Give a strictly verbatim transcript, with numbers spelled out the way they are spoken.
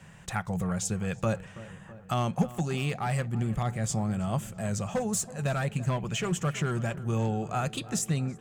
tackle the rest of it. But um, hopefully I have been doing podcasts long enough as a host that I can come up with a show structure that will uh, keep this thing